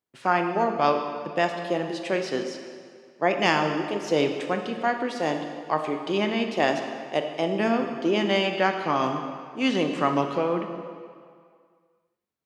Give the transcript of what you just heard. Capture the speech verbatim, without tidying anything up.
Find more about the best cannabis choices. Right now, you can save twenty-five percent off your D N A test at endo d n a dot com using promo code